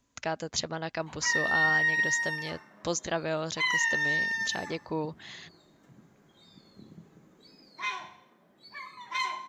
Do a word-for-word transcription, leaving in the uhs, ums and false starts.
potkáte třeba na kampusu a někdo jste mě pozdravil, řekli jste mi třeba děkuju.